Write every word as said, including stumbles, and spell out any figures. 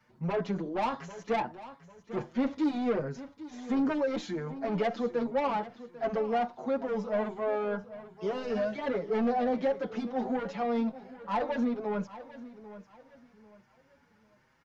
marches lockstep for fifty years, single issue, and gets what they want, and the left quibbles over, yeah, yeah. I get it, and, and I get the people who are telling, I wasn't even the ones